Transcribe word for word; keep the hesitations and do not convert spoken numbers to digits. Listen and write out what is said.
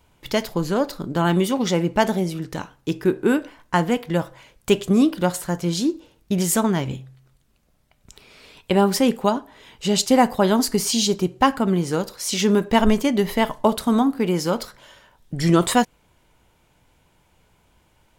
peut-être aux autres, dans la mesure où j'avais pas de résultat. Et que eux, avec leur technique, leur stratégie, ils en avaient. Et bien vous savez quoi ? J'ai acheté la croyance que si j'étais pas comme les autres, si je me permettais de faire autrement que les autres, d'une autre façon,